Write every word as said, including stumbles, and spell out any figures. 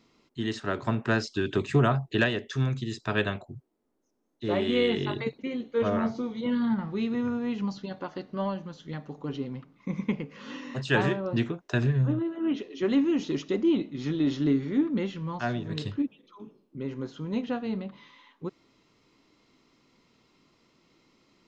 Il est sur la grande place de Tokyo, là. Et là, il y a tout le monde qui disparaît d'un coup. Ça y est, ça Et fait tilt, je m'en voilà. souviens. Oui, oui, oui, oui, je m'en souviens parfaitement. Je me souviens pourquoi j'ai aimé. Ah, tu l'as vu, Ah ouais. du coup? T'as vu? Oui, euh oui, oui, oui, je, je l'ai vu. Je, je t'ai dit, je l'ai, je l'ai vu, mais je m'en Ah oui, souvenais ok. plus du tout. Mais je me souvenais que j'avais aimé. Oui,